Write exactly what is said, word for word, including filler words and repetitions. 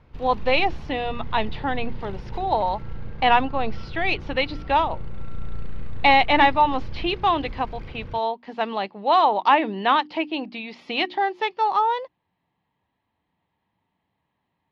Well, they assume I'm turning for the school and I'm going straight, so they just go. And, and I've almost T-boned a couple people because I'm like, whoa, I am not taking, do you see a turn signal on?